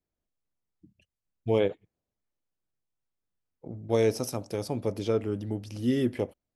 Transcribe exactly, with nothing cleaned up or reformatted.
Ouais, ouais, ça c'est intéressant. Bah, déjà le- l'immobilier et puis après.